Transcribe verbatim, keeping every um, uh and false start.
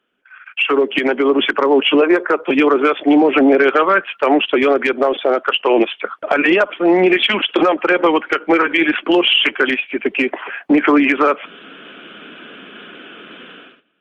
шырокія на Беларусі правоў чалавека, то Еўразвяз не можа не рэагаваць, таму што ён аб'яднаўся на каштоўнасцях. Але я б не лічыў, што нам трэба, вот как мы рабілі з плошчы калісьці, такі міфалагізацыі.